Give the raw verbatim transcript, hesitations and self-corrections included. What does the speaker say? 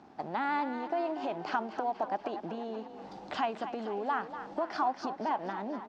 แต่หน้านี้ก็ยังเห็นทำตัวปกติดีใครจะไปรู้ล่ะว่าเขาคิดแบบนั้น